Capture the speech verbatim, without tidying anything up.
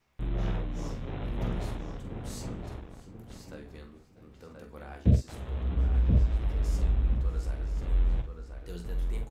Está vivendo com tanta coragem, se expor, crescendo em todas as áreas. Deus dentro tem